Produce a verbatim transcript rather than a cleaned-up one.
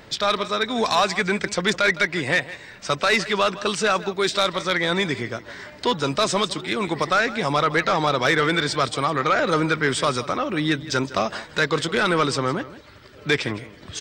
Star प्रचारक वो आज के दिन तक छब्बीस तारीख तक ही हैं, सत्ताईस के बाद कल से आपको कोई स्टार प्रचारक यहाँ नहीं दिखेगा। तो जनता समझ चुकी है, उनको पता है कि हमारा बेटा हमारा भाई रविंद्र इस बार चुनाव लड़ रहा है, रविंद्र पे विश्वास जताना, और ये जनता तय कर चुके हैं, आने वाले समय में देखेंगे।